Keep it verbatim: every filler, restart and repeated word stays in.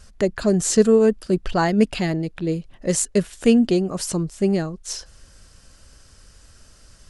they consider it reply mechanically, as if thinking of something else.